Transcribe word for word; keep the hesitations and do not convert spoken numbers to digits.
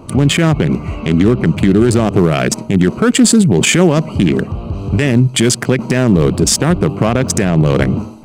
when shopping, and your computer is authorized, and your purchases will show up here. Then just click Download to start the products downloading.